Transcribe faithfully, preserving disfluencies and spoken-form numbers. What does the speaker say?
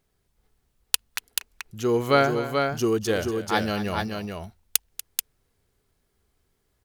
Dzove, dzodze, anyonyo.